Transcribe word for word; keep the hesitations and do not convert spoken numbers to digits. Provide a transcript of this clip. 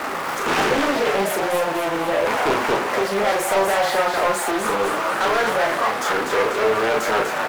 I think your Instagram gave me that because you had a sold out show on the O C. I love that.